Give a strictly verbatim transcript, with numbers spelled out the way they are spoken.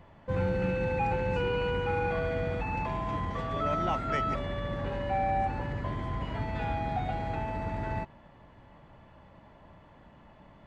Walang lambing.